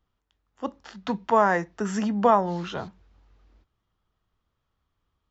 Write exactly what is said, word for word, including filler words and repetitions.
вот ты тупая ты заебала уже